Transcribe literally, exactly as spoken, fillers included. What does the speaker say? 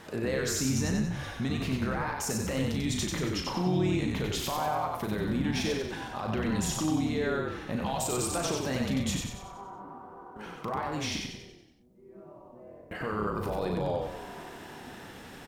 their season. Many congrats and thank yous to Coach Cooley and Coach Fyock for their leadership uh, during the school year, and also a special thank you to Riley Sh- her volleyball